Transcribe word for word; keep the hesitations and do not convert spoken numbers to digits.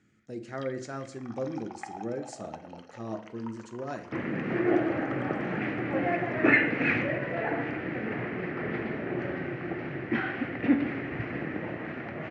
They carry it out in bundles to the roadside and a cart brings it away.